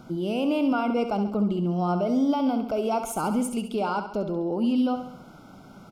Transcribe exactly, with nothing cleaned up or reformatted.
ಏನೇನು ಮಾಡ್ಬೇಕು ಅಂದ್ಕೊಂಡಿನೋ ಅವೆಲ್ಲ ನನ್ನ ಕೈಯಾಗ ಸಾಧಿಸ್ಲಿಕ್ಕೆ ಆಗ್ತದೋ ಇಲ್ಲೋ.